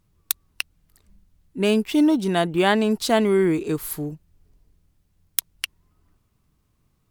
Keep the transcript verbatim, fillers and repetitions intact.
Nantwi no gyina dua no nkyɛn rewe afuw.